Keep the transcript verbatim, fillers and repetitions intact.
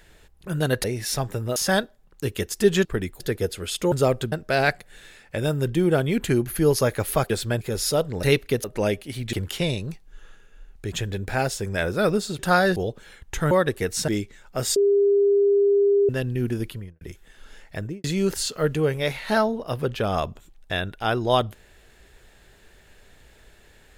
And then it's something that's sent. It gets digit, pretty cool. It gets restored, out to bent back. And then the dude on YouTube feels like a fuck just meant because suddenly tape gets like he can king. Big chin in passing that is, oh, this is ties. Turn it gets be a and then new to the community. And these youths are doing a hell of a job. And I laud